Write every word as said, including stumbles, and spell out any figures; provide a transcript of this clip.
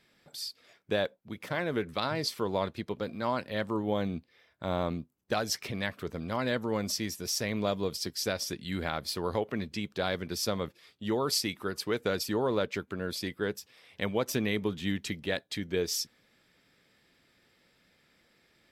that we kind of advise for a lot of people, but not everyone um, does connect with them. Not everyone sees the same level of success that you have. So we're hoping to deep dive into some of your secrets with us, your Electricpreneur secrets, and what's enabled you to get to this